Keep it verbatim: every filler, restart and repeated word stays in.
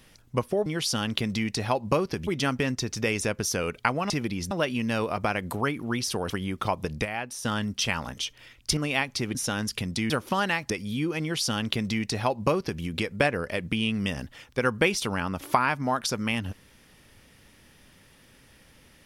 Before your son can do to help both of you, we jump into today's episode, I want activities to let you know about a great resource for you called the Dad Son Challenge. Timely activities sons can do are fun acts that you and your son can do to help both of you get better at being men that are based around the five marks of manhood.